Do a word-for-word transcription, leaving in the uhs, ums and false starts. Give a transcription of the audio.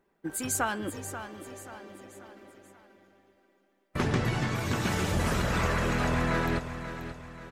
資訊。